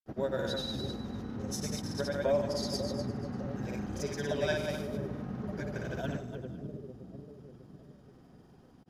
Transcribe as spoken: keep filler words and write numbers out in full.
Worse, the six red balls, they take your life quicker than